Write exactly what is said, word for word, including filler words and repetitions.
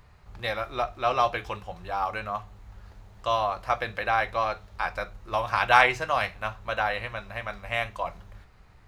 เนี่ยแล้วแล้วเราเป็นคนผมยาวด้วยเนาะก็ถ้าเป็นไปได้ก็อาจจะลองหาไดซะหน่อยนะมาไดให้มันให้มันแห้งก่อน